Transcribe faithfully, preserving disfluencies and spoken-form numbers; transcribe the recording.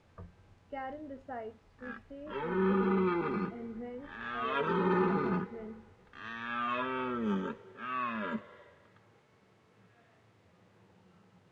Karen decides to stay and rent an apartment.